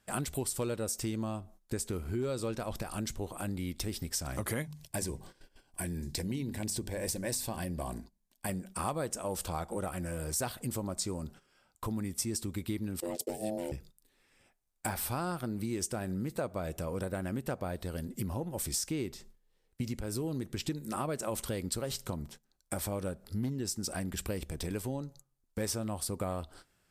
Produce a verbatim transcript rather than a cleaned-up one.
Je anspruchsvoller das Thema, desto höher sollte auch der Anspruch an die Technik sein. Okay. Also einen Termin kannst du per S M S vereinbaren. Einen Arbeitsauftrag oder eine Sachinformation kommunizierst du gegebenenfalls per E-Mail. Erfahren, wie es deinem Mitarbeiter oder deiner Mitarbeiterin im Homeoffice geht, wie die Person mit bestimmten Arbeitsaufträgen zurechtkommt, erfordert mindestens ein Gespräch per Telefon, besser noch sogar